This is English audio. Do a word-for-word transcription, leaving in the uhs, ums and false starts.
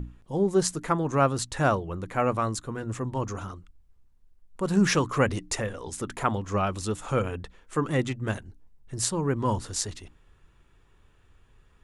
All this the camel drivers tell when the caravans come in from Bodrahan. But who shall credit tales that camel drivers have heard from aged men in so remote a city?